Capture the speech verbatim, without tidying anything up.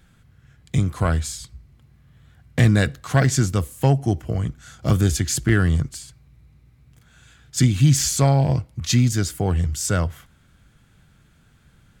in Christ, and that Christ is the focal point of this experience. See, he saw Jesus for himself.